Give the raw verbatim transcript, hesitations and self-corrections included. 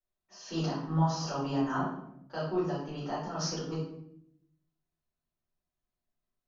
Fira, mostra o biennal que acull l'activitat en el circuit.